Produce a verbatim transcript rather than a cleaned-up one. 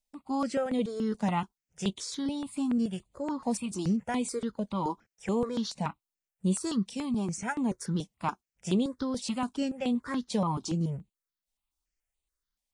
健康上の理由から次期衆院選に立候補せず引退することを表明した。にせんきゅうねんさんがつみっか、自民党滋賀県連会長を辞任。